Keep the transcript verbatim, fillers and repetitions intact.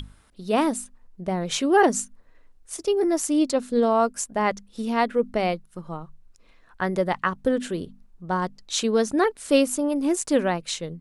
Yes, there she was, sitting on a seat of logs that he had repaired for her, under the apple tree, but she was not facing in his direction.